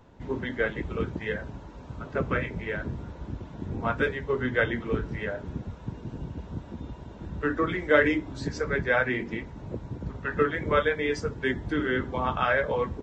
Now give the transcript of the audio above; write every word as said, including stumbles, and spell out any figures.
को भी गाली गलौज दिया, हाथापाई किया, माता जी को भी गाली गलौज दिया। पेट्रोलिंग गाड़ी उसी समय जा रही थी, तो पेट्रोलिंग वाले ने ये सब देखते हुए वहां आए और